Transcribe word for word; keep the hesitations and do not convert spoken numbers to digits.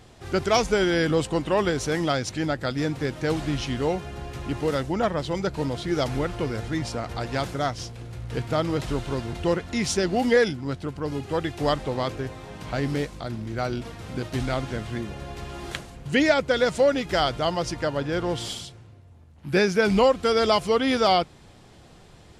Detrás de los controles en la esquina caliente, Teudi Giraud, y por alguna razón desconocida, muerto de risa, allá atrás está nuestro productor y según él, nuestro productor y cuarto bate, Jaime Almiral de Pinar del Río. Vía telefónica, damas y caballeros, desde el norte de la Florida,